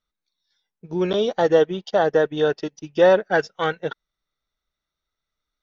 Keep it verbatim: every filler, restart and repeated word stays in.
گونه‌ای ادبی که ادبیات دیگر از آن